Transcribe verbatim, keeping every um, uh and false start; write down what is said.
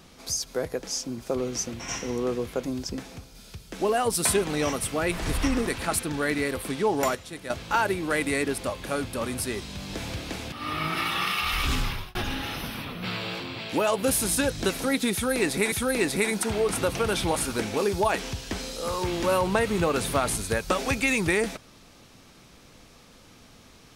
Sprockets and fillers and all the little fittings. Yeah. Well, ours are certainly on its way. If you need a custom radiator for your ride, check out r d radiators dot co dot n z. Well, this is it. The three two three is heading, three is heading towards the finish line faster than Willie White. Oh, well, maybe not as fast as that, but we're getting there.